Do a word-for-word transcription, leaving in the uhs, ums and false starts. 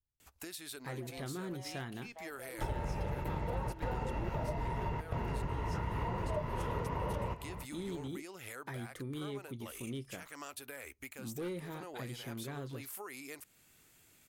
alitamani sana ili aitumie kujifunika. Mbweha alishangazwa